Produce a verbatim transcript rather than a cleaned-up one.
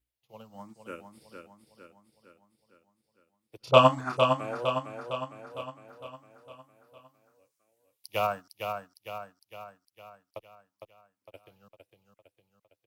The tongue, tongue, tongue, tongue, tongue, tongue, tongue, guide, guide, guide, guide, guide, guide, guide, guide, in your, in your, in your,